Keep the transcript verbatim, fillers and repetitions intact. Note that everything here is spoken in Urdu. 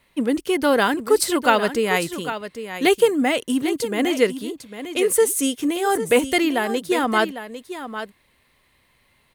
ایونٹ کے دوران کچھ رکاوٹیں آئی تھیں، لیکن میں ایونٹ مینیجر کی ان سے سیکھنے اور بہتری لانے کی آماد